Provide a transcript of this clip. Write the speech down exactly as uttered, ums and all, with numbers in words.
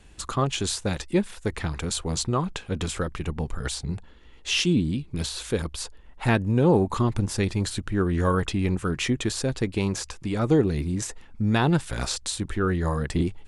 conscious that if the Countess was not a disreputable person, she, Miss Phipps, had no compensating superiority in virtue to set against the other lady's manifest superiority